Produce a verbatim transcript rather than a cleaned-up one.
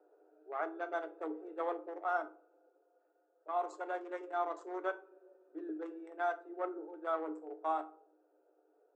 وعلمنا التوحيد والقرآن، وأرسل إلينا رسولا بالبينات والهدى والفرقان،